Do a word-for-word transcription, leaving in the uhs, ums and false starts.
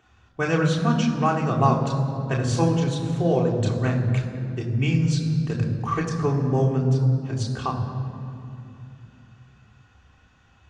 When there is much running about and the soldiers fall into rank, it means that the critical moment has come.